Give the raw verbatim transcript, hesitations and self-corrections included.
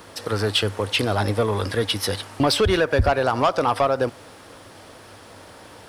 unsprezece porcine la nivelul întregii țări. Măsurile pe care le-am luat, în afară de